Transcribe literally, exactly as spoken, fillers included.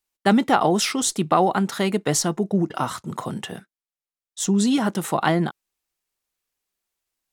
damit der Ausschuss die Bauanträge besser begutachten konnte. Susi hatte vor allen